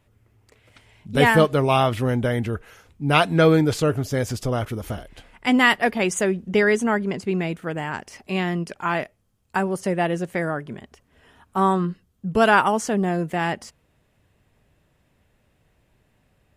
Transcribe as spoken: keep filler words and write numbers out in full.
They yeah. felt their lives were in danger, not knowing the circumstances till after the fact. And that, okay, so there is an argument to be made for that. And I I will say that is a fair argument. Um, but I also know that